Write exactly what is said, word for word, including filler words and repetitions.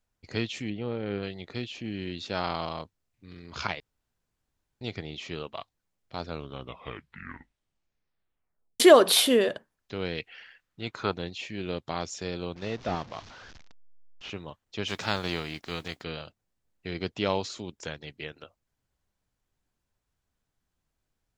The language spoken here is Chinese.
你可以去，因为你可以去一下，嗯，海，你肯定去了吧？巴塞罗那的海地。是有去。对，你可能去了巴塞罗那达吧？是吗？就是看了有一个那个有一个雕塑在那边的。